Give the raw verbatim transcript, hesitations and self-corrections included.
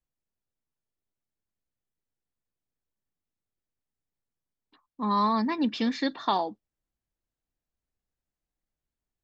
哦，那你平时跑